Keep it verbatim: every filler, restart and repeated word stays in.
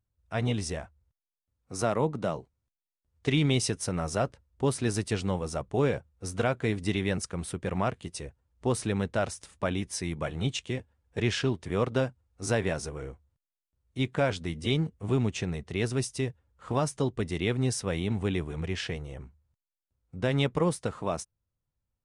А нельзя. Зарок дал. Три месяца назад, после затяжного запоя, с дракой в деревенском супермаркете, после мытарств в полиции и больничке, решил твердо: завязываю. И каждый день, вымученной трезвости, хвастал по деревне своим волевым решением. Да не просто хваст.